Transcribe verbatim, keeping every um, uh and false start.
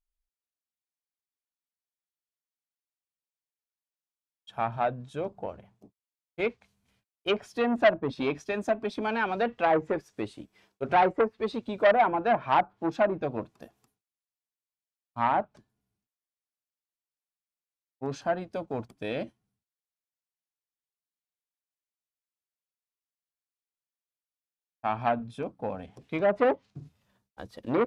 সাহায্য করে, ঠিক। এক্সটেন্সার পেশি, এক্সটেন্সার পেশি মানে আমাদের ট্রাইসেপস পেশি। তো ট্রাইসেপস পেশি কি করে? আমাদের হাত প্রসারিত করতে, হাত প্রসারিত করতে সাহায্য করে, ঠিক আছে। আচ্ছা,